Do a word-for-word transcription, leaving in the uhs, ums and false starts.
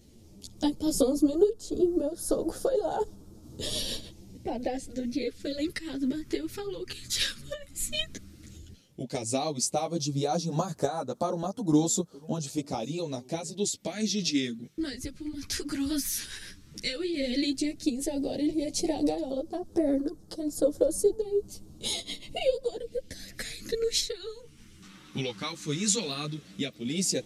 Aí passou uns minutinhos, meu sogro foi lá. O padrasto do Diego foi lá em casa, bateu e falou que tinha falecido. O casal estava de viagem marcada para o Mato Grosso, onde ficariam na casa dos pais de Diego. Nós ia para o Mato Grosso. Eu e ele, dia quinze, agora ele ia tirar a gaiola da perna, porque ele sofreu acidente. E agora ele tá caindo no chão. O local foi isolado e a polícia